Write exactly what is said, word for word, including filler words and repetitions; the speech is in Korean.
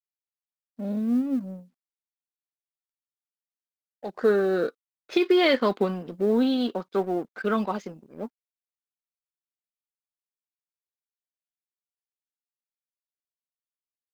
오. 어 그 티비에서 본 모의 어쩌고 그런 거 하시는 거예요?